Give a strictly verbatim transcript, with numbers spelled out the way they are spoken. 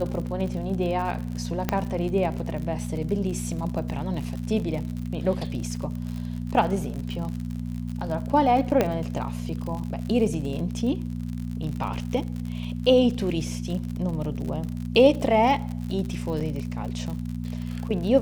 proponete un'idea, sulla carta l'idea potrebbe essere bellissima, poi però non è fattibile, lo capisco. Però ad esempio, allora qual è il problema del traffico? Beh, i residenti, in parte, e i turisti, numero due, e tre, i tifosi del calcio. Quindi io